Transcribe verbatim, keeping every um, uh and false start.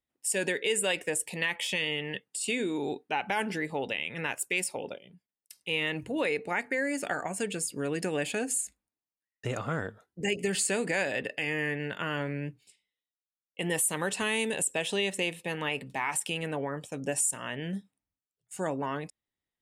So there is like this connection to that boundary holding and that space holding. And boy, blackberries are also just really delicious. They are. Like they're so good. And um, in the summertime, especially if they've been like basking in the warmth of the sun for a long time,